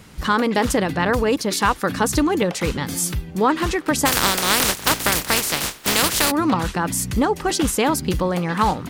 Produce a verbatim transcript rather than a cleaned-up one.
Com invented a better way to shop for custom window treatments. one hundred percent online with upfront pricing. No showroom markups, no pushy salespeople in your home.